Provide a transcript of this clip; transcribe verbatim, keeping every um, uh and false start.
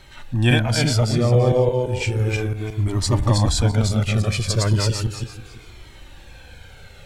Mě asi zaujalo, že Miroslav Kalousek naznačil na sociální síti.